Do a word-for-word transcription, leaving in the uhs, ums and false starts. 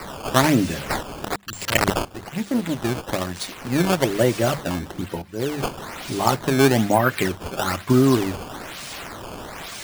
grinder. Okay, if you can do gift cards, you have a leg up on people. There's lots of little markets, uh, breweries